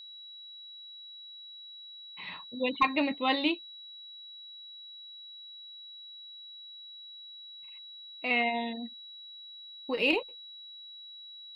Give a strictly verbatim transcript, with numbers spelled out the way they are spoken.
والحاج متولي. آه. وايه؟